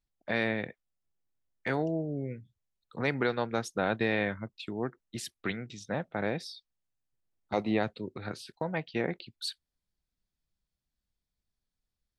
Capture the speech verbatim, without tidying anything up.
É, eu lembrei o nome da cidade, é Ratiot Springs, né? Parece. Radiato, como é que é que